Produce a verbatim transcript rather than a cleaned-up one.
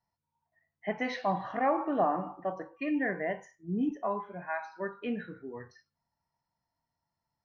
Het is van groot belang dat de kinderwet niet overhaast wordt ingevoerd.